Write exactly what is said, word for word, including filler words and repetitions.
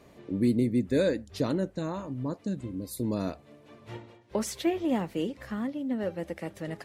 විනිවිද ජනතා මත විමසුම. ඔස්ට්‍රේලියාවේ කාලීනව වැදගත් වන